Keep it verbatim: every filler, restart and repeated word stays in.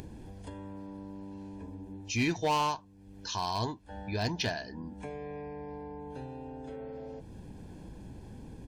菊花，唐·元稹。